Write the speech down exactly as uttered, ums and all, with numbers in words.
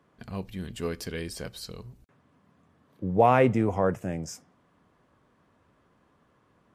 I hope you enjoyed today's episode. Why do hard things?